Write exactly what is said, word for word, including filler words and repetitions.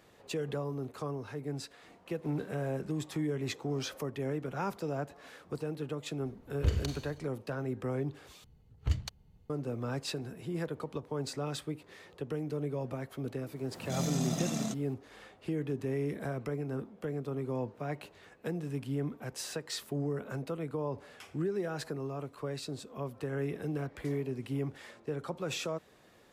Ger Dillon and Conal Higgins getting uh, those two early scores for Derry. But after that, with the introduction in, uh, in particular of Danny Brown, won the match, and he had a couple of points last week to bring Donegal back from the death against Cavan, and he did it again here today, uh, bringing the, bringing Donegal back into the game at six four, and Donegal really asking a lot of questions of Derry in that period of the game. They had a couple of shots